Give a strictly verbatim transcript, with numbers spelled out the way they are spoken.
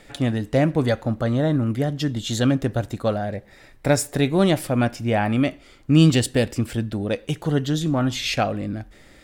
La macchina del tempo vi accompagnerà in un viaggio decisamente particolare, tra stregoni affamati di anime, ninja esperti in freddure e coraggiosi monaci Shaolin.